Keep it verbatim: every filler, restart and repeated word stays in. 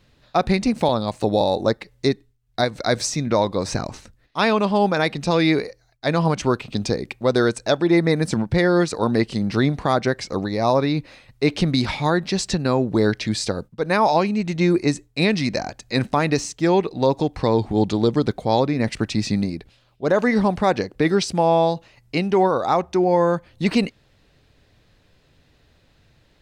A painting falling off the wall, like it, I've I've seen it all go south. I own a home and I can tell you, I know how much work it can take. Whether it's everyday maintenance and repairs or making dream projects a reality, it can be hard just to know where to start. But now all you need to do is Angie that and find a skilled local pro who will deliver the quality and expertise you need. Whatever your home project, big or small, indoor or outdoor, you can